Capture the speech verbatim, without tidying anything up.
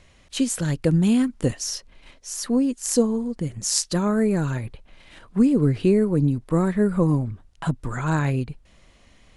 She's like Amanthus, sweet-souled and starry-eyed. We were here when you brought her home, a bride.